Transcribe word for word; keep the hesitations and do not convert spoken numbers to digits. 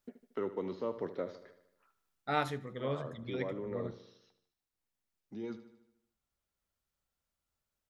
pero cuando estaba por task. Ah, sí, porque luego se Ah, cambió de que igual por hora. unos diez